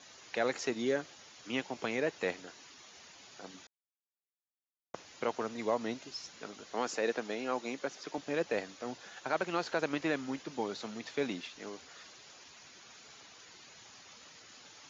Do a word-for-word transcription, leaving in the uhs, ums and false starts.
aquela que seria minha companheira eterna. Procurando igualmente, de forma séria também, alguém para ser seu companheiro eterno. Então, acaba que nosso casamento ele é muito bom, eu sou muito feliz. Eu